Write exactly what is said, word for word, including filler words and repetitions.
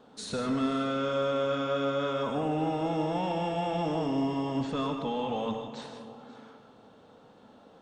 سماء فطرت